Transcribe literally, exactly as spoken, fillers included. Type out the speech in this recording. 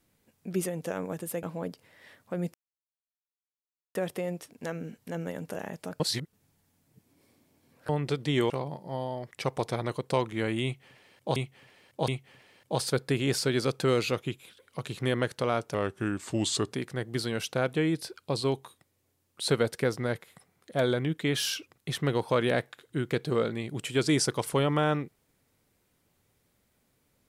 bizonytalan volt ezek, hogy, hogy mit történt, nem, nem nagyon találtak. Mond Dior, a, a csapatának a tagjai, aki, aki azt vették észre, hogy ez a törzs, akik, akiknél megtalálták fúszötéknek bizonyos tárgyait, azok szövetkeznek ellenük, és, és meg akarják őket ölni. Úgyhogy az éjszaka folyamán